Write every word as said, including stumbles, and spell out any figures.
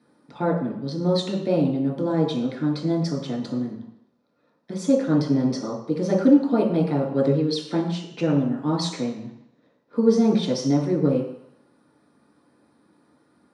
Parkman was a most urbane and obliging continental gentleman. I say continental because I couldn't quite make out whether he was French, German, or Austrian, who was anxious in every way